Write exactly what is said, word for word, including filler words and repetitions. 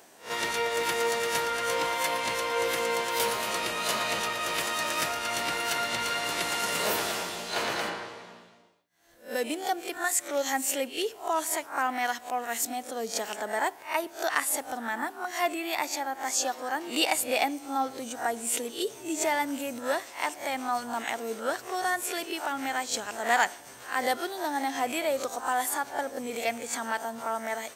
Babin Kamtibmas Kelurahan Selipi, Polsek Palmerah Polres Metro Jakarta Barat, Aibtu Asep Permana menghadiri acara tasyakuran di S D N nol tujuh Pagi Selipi di Jalan G dua R T nol enam R W dua, Kelurahan Selipi, Palmerah, Jakarta Barat. Adapun undangan yang hadir yaitu Kepala Satpel Pendidikan Kecamatan Palmerah